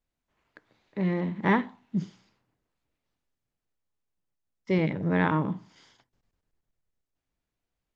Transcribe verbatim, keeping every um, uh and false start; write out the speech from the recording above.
Eh? eh? Sì, bravo.